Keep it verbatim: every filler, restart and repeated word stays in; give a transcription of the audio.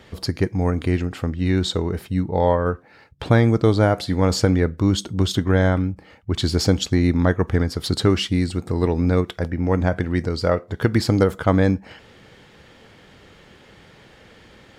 to get more engagement from you. So if you are playing with those apps, you want to send me a boost, Boostagram, which is essentially micropayments of Satoshis with a little note. I'd be more than happy to read those out. There could be some that have come in.